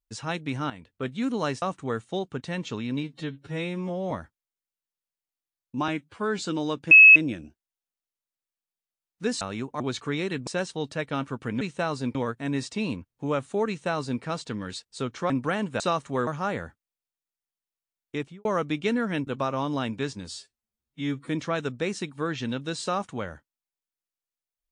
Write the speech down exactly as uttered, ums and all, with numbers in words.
hide behind, but utilize software full potential, you need to pay more. My personal opinion. This value was created by successful tech entrepreneur thirty thousand or and his team, who have forty thousand customers, so trust and brand value software are higher. If you are a beginner and about online business, you can try the basic version of this software.